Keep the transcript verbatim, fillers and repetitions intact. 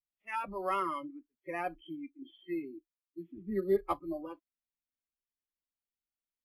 tab around with the tab key, you can see this is the up in the left